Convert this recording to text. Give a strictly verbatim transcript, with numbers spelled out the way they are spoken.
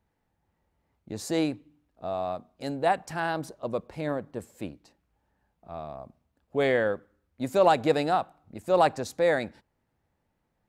You see, uh, in that times of apparent defeat, uh, where you feel like giving up, you feel like despairing,